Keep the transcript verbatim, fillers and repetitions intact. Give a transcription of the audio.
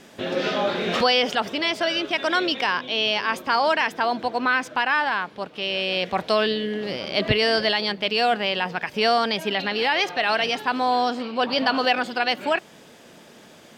Pues la Oficina de Desobediencia Económica eh, hasta ahora estaba un poco más parada porque por todo el, el periodo del año anterior de las vacaciones y las navidades, pero ahora ya estamos volviendo a movernos otra vez fuerte.